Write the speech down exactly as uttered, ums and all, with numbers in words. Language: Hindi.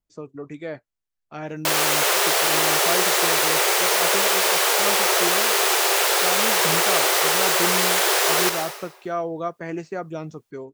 सोच लो, ठीक है। आयरन मैन, सारी शक्तियाँ होती है, बट आखिर एक एक्स्ट्रा शक्ति है, चौबीस घंटा अगला दिन अगली रात तक क्या होगा पहले से आप जान सकते हो।